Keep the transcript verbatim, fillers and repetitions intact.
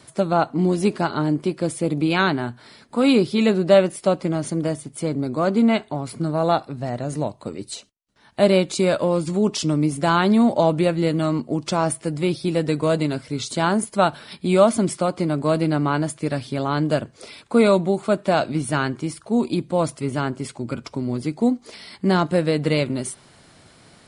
Muzika Antika Serbijana, koju je hiljadu devetsto osamdeset sedme. godine osnovala Vera Zloković. Reč je o zvučnom izdanju objavljenom u čast dve hiljade godina hrišćanstva i osamsto godina manastira Hilandar, koje obuhvata vizantijsku i postvizantijsku grčku muziku, napeve drevne